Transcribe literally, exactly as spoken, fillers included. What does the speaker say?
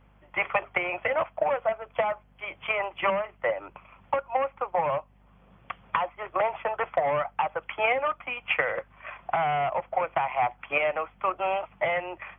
different things. And, of course, as a child, she, she enjoys them. But most of all, as you mentioned before, as a piano teacher, uh, of course, I have piano students, and